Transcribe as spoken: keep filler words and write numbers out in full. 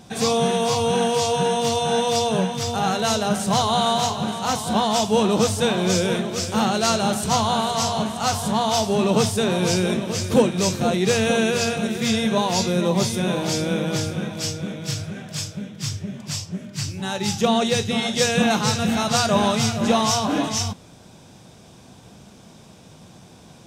على الأصحاب أصحاب الحسين على الأصحاب أصحاب الحسين كل خير في باب الحسين نری جای دیگه همه خبرها اینجا